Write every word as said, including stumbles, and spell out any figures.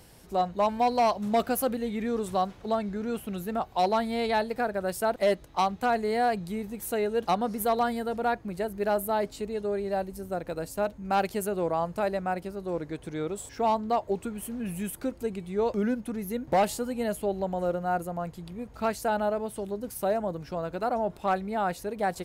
Lan lan valla makasa bile giriyoruz lan. Ulan görüyorsunuz değil mi? Alanya'ya geldik arkadaşlar. Evet, Antalya'ya girdik sayılır. Ama biz Alanya'da bırakmayacağız. Biraz daha içeriye doğru ilerleyeceğiz arkadaşlar. Merkeze doğru, Antalya merkeze doğru götürüyoruz. Şu anda otobüsümüz yüz kırk ile gidiyor. Ölüm turizm başladı yine sollamaların her zamanki gibi. Kaç tane araba solladık sayamadım şu ana kadar ama palmiye ağaçları gerçekten